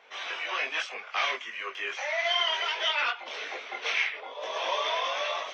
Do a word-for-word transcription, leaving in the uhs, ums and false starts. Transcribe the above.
If you win this one, I'll give you a gift.